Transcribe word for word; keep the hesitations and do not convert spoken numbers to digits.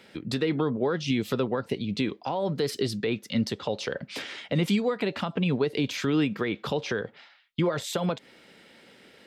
Do they reward you for the work that you do? All of this is baked into culture. And if you work at a company with a truly great culture, you are so much